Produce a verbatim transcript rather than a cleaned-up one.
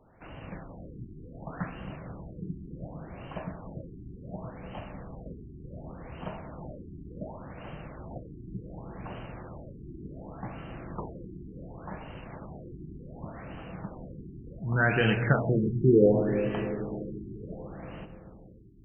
I'm not going to cut them here.